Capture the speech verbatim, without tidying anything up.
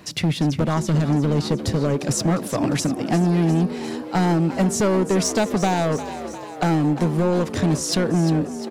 institutions, but also having a relationship to like a smartphone or something. I mean, you know what I mean? Um, and so there's stuff about um, the role of kind of certain